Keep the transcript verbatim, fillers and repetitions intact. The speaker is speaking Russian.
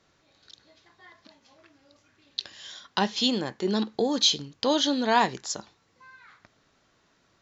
афина ты нам очень тоже нравится